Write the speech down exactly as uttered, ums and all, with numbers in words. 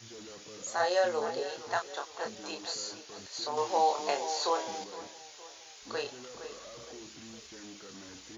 Sayur Lodeh, dark chocolate dips, Soho and Sun Kueh.